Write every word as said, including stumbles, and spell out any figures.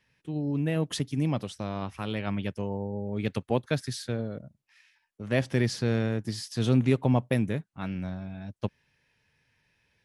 του νέου ξεκινήματος, θα, θα λέγαμε, για το, για το podcast της ε, δεύτερης, ε, της σεζόν δύο κόμμα πέντε, αν ε, το